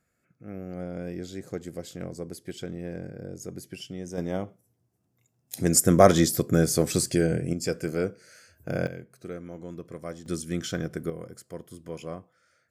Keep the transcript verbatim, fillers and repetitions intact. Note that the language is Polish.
jeżeli chodzi właśnie o zabezpieczenie, zabezpieczenie jedzenia. Więc tym bardziej istotne są wszystkie inicjatywy, które mogą doprowadzić do zwiększenia tego eksportu zboża.